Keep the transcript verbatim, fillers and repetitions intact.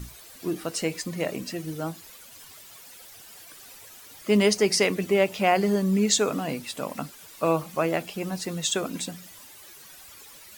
ud fra teksten her indtil videre. Det næste eksempel, det er kærligheden misunder ikke, står der. Og hvor jeg kender til misundelse,